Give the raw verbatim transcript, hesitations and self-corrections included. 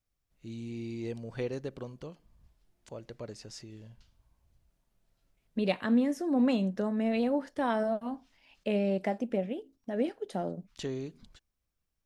Y de mujeres de pronto, ¿cuál te parece así? Mira, a mí en su momento me había gustado eh, Katy Perry. ¿La había escuchado? Sí,